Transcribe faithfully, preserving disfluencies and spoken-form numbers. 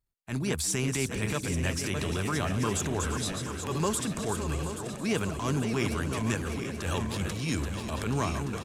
And we have same-day pickup and next-day delivery on most orders. But most importantly, we have an unwavering commitment to help keep you up and running.